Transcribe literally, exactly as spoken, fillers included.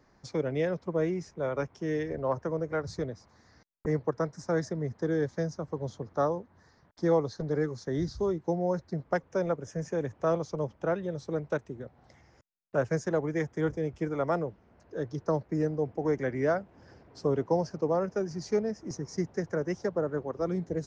soberanía de nuestro país, la verdad es que no basta con declaraciones. Es importante saber si el Ministerio de Defensa fue consultado, qué evaluación de riesgo se hizo y cómo esto impacta en la presencia del Estado en la zona austral y en la zona antártica. La defensa y la política exterior tienen que ir de la mano. Aquí estamos pidiendo un poco de claridad sobre cómo se tomaron estas decisiones y si existe estrategia para resguardar los intereses